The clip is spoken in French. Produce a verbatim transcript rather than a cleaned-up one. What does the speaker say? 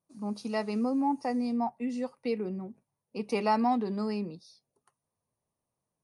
dont il avait momentanément usurpé le nom, était l'amant de Noémie.